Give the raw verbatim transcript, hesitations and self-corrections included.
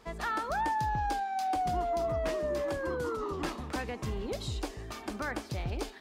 Pragatish, birthday,